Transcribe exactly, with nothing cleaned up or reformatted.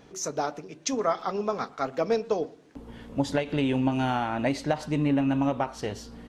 sa dating itsura ang mga kargamento. Most likely yung mga na-slash din nilang ng mga boxes